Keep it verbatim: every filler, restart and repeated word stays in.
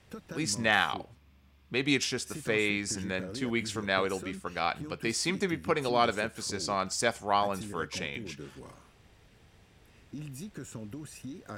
At least now. Maybe it's just the phase, and then two weeks from now it'll be forgotten. But they seem to be putting a lot of emphasis on Seth Rollins for a change.